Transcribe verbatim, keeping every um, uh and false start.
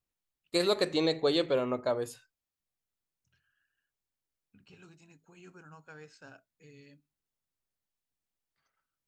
¿Qué es lo que tiene cuello pero no cabeza? ¿Qué es lo que tiene cuello pero no cabeza? Eh,